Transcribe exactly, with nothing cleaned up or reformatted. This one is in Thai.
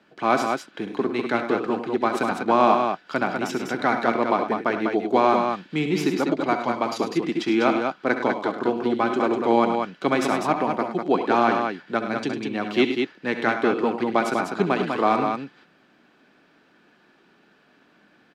plus ถึงกรณีการเปิดโรงพยาบาลสนามว่าขณะนี้สถานการณ์การระบาดเป็นไปในวงกว้างมีนิสิตและบุคลากรบางส่วนที่ติดเชื้อประกอบกับโรงพยาบาลจุฬาลงกรณ์ก็ไม่สามารถรองรับผู้ป่วยได้ดังนั้นจึงมีแนวคิดในการเปิดโรงพยาบาลสนามขึ้นมาอีกครั้ง